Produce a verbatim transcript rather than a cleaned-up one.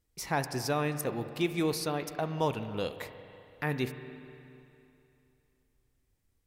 This has designs that will give your site a modern look, and if